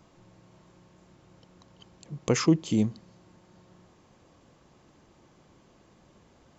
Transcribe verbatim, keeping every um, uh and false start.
пошути